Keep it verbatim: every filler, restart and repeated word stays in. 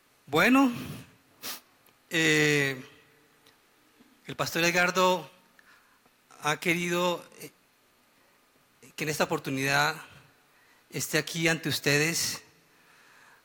Bueno, eh, el pastor Edgardo ha querido que en esta oportunidad esté aquí ante ustedes